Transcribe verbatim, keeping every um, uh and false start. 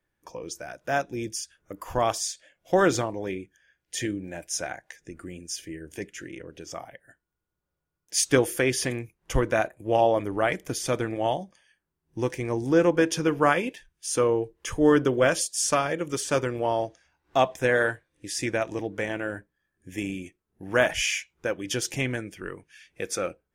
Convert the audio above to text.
Close that. That leads across horizontally to Netzach, the green sphere, victory or desire. Still facing toward that wall on the right, the southern wall, looking a little bit to the right, so toward the west side of the southern wall, up there, you see that little banner, the Resh that we just came in through. It's a